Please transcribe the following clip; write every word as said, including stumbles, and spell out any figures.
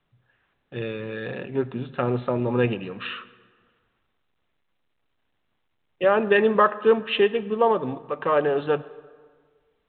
Ee, gökyüzü tanrısı anlamına geliyormuş. Yani benim baktığım şeyde bulamadım. Mutlaka hani özel